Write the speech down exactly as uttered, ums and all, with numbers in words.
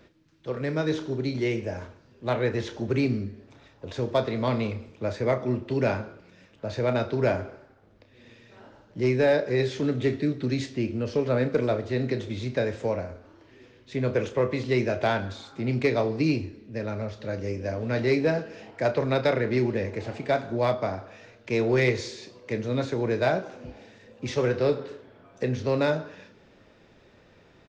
Tornem a descobrir Lleida, la redescobrim, el seu patrimoni, la seva cultura, la seva natura. Lleida és un objectiu turístic, no solament per la gent que ens visita de fora, sinó pels propis lleidatans. Tenim que gaudir de la nostra Lleida, una Lleida que ha tornat a reviure, que s'ha ficat guapa, que ho és, que ens dona seguretat i sobretot ens dona